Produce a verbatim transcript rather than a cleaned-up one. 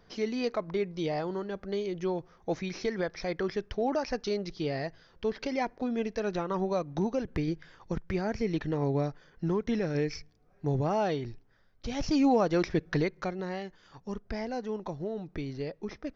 के लिए एक अपडेट दिया है उन्होंने, अपने जो ऑफिशियल वेबसाइट है उसे थोड़ा सा चेंज किया है। तो उसके लिए आपको मेरी तरह जाना होगा गूगल पे और प्यार से लिखना होगा नोटिलस मोबाइल। जैसे ही वो आ जाए उस पर क्लिक करना है और पहला जो उनका होम पेज है उस पर